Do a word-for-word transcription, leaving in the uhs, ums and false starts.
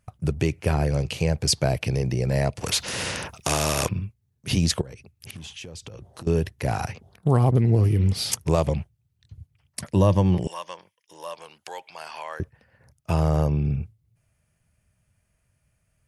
the big guy on campus back in Indianapolis. Um, he's great. He's just a good guy. Robin Williams. Love him. Love him, love him, love him. Broke my heart. Um,